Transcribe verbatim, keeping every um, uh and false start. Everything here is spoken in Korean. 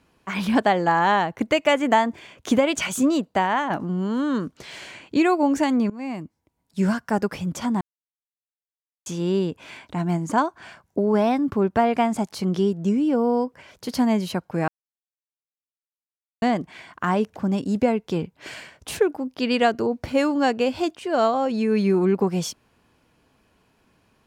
알려달라. 그때까지 난 기다릴 자신이 있다. 음. 일오공사님은 유학 가도 괜찮아. 라면서 오엔 볼빨간 사춘기 뉴욕 추천해 주셨고요. 아이콘의 이별길 출국길이라도 배웅하게 해줘 유유 울고 계십니다.